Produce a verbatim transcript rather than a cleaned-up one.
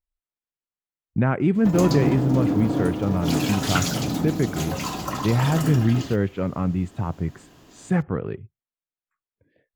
Now, even though there isn't much research done on detox specifically, there has been research on, on these topics separately.